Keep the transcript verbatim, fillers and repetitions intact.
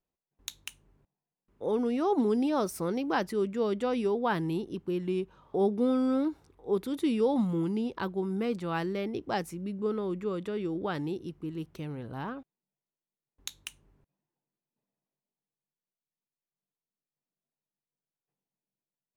Oòrùn yóò mú ní ọ̀sán nígbàtí ojú ọjọ́ yóò wà ní ìpele ọgọ́rùn-ún. Òtútù yóò mú ní aago mẹ́jọ alẹ́ nígbàtí gbígbóná ojú ọjọ́ yóò wà ní ìpele kẹrìnlá.